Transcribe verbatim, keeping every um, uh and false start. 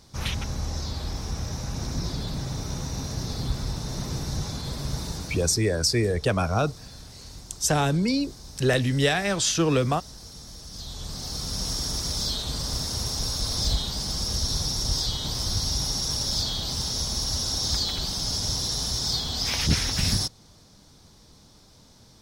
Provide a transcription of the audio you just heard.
Puis assez, assez euh, camarade. Ça a mis la lumière sur le manque.